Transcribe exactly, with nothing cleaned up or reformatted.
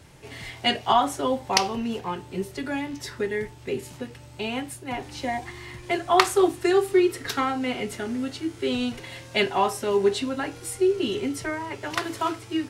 And also follow me on Instagram, Twitter, Facebook, and Snapchat. And also feel free to comment and tell me what you think, and also what you would like to see. Interact. I want to talk to you